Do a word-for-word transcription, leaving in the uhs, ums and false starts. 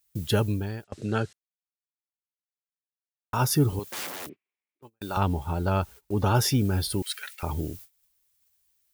जब मैं अपना कासिर होता हूँ तो मैं लामुहाला उदासी महसूस करता हूँ।